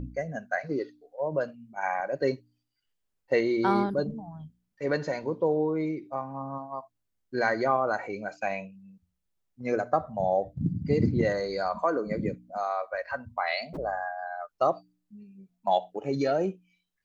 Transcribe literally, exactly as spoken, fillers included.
cái nền tảng giao dịch của bên bà đó Tiên. Thì Ờ bên đúng rồi. thì bên sàn của tôi ờ, là do là hiện là sàn như là top một cái về ờ, khối lượng giao dịch ờ, về thanh khoản, là top một của thế giới.